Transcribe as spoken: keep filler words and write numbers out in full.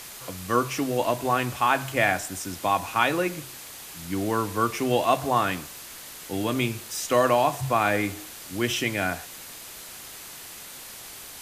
a virtual upline podcast. This is Bob Heilig, your virtual upline. Well, let me start off by wishing a